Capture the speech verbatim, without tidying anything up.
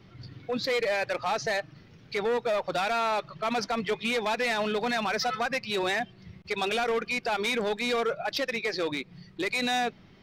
उनसे दरख्वास्त है कि वो खुदारा कम अज़ कम जो किए वादे हैं, उन लोगों ने हमारे साथ वादे किए हुए हैं कि मंगला रोड की तामीर होगी और अच्छे तरीके से होगी, लेकिन